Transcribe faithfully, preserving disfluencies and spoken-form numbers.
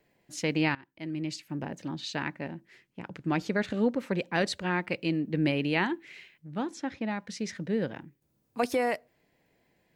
het C D A en minister van Buitenlandse Zaken ja, op het matje werd geroepen voor die uitspraken in de media. Wat zag je daar precies gebeuren? Wat je